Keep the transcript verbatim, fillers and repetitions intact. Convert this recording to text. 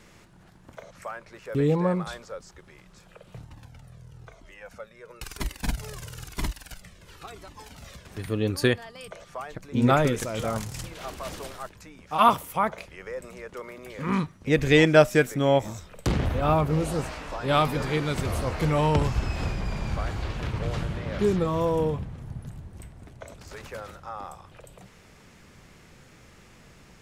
Feindlicher Wächter im Einsatzgebiet. Wir verlieren C. Wir verlieren C. Nice, Alter. Ach, fuck. Wir werden hier dominiert. Mm. Wir drehen das jetzt noch. Ja, wir müssen es. Ja, wir drehen das jetzt noch. Genau. Genau. Sichern A.